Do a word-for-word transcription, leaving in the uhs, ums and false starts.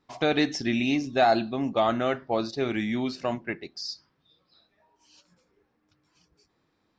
After its release, the album garnered positive reviews from critics.